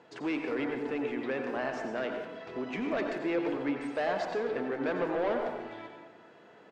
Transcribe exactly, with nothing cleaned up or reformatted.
week or even things you read last night. Would you like to be able to read faster and remember more?